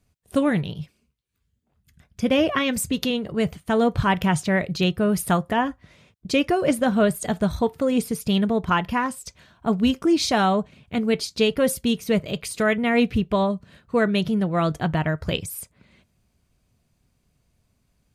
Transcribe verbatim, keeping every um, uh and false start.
thorny. Today, I am speaking with fellow podcaster Jaco Selka. Jaco is the host of the Hopefully Sustainable podcast, a weekly show in which Jaco speaks with extraordinary people who are making the world a better place.